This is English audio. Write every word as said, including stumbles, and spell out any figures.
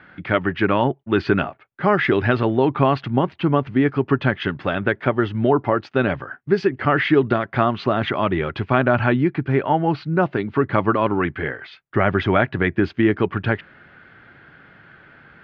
Coverage at all? Listen up. CarShield has a low-cost month-to-month vehicle protection plan that covers more parts than ever. Visit carshield.com slash audio to find out how you could pay almost nothing for covered auto repairs. Drivers who activate this vehicle protection